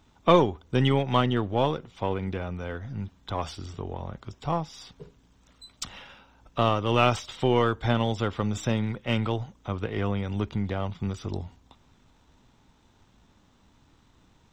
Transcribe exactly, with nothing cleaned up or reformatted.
Oh, then you won't mind your wallet falling down there, and tosses the wallet. Goes toss. Uh, the last four panels are from the same angle of the alien looking down from this little